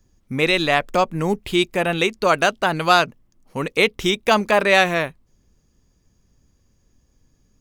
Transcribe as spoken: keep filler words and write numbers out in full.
ਮੇਰੇ ਲੈਪਟਾਪ ਨੂੰ ਠੀਕ ਕਰਨ ਲਈ ਤੁਹਾਡਾ ਧੰਨਵਾਦ। ਹੁਣ ਇਹ ਠੀਕ ਕੰਮ ਕਰ ਰਿਹਾ ਹੈ।